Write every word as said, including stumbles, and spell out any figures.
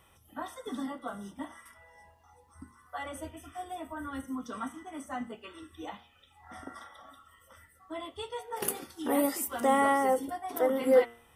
¿Vas a ayudar a tu amiga? Parece que su teléfono es mucho más interesante que limpiar. ¿Para qué gastar energía si tu amiga obsesiva de Rocket